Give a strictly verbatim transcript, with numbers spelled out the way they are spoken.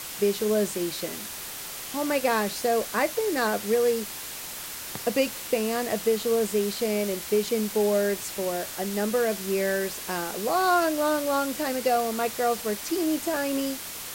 visualization. Oh my gosh. So I've been uh, really a big fan of visualization and vision boards for a number of years. Uh, long, long, long time ago when my girls were teeny tiny.